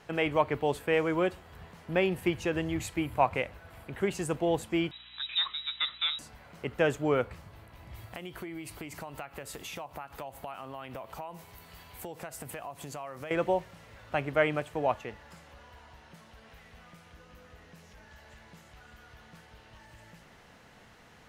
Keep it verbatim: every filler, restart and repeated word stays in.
Made rocket balls fairway wood. Main feature, the new speed pocket. Increases the ball speed. It does work. Any queries, please contact us at shop at golf bite online dot com. Full custom fit options are available. Thank you very much for watching.